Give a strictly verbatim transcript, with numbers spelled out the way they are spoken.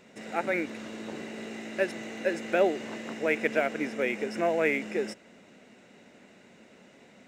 I think it's, it's built like a Japanese bike. It's not like it's